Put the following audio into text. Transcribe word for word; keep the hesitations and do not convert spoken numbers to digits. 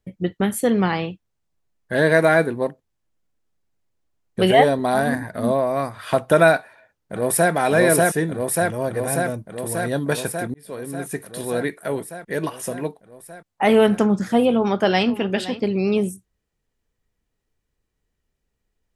بتمثل معاه. هي غادة عادل برضه. كانت بجد. هي معاه، اه اه حتى انا اللي هو صعب عليا الرسام السن، اللي الرسام هو يا جدعان ده الرسام انتوا الرسام ايام باشا الرسام التلميذ وايام الرسام لسه كنتوا الرسام صغيرين قوي، الرسام ايه اللي حصل الرسام لكم؟ الرسام ايوه، انت متخيل هما طالعين في الباشا تلميذ؟